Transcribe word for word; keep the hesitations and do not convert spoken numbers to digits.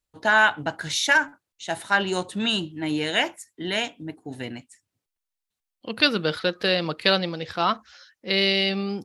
אותה בקשה שהפכה להיות מניירת למקוונת. אוקיי, זה בהחלט מקל, אני מניחה.